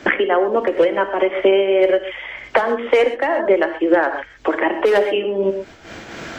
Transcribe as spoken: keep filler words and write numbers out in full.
página uno que pueden aparecer tan cerca de la ciudad, por darte así un